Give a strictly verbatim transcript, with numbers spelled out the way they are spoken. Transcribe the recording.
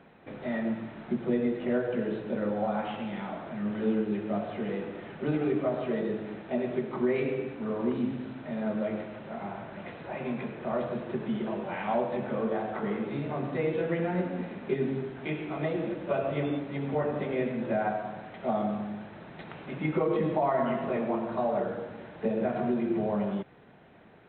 And we play these characters that are lashing out and are really, really frustrated, really, really frustrated. And it's a great release and a like uh, exciting catharsis to be allowed to go that crazy on stage every night. Is it's amazing. But the the important thing is, is that um, if you go too far and you play one color, then that's really boring.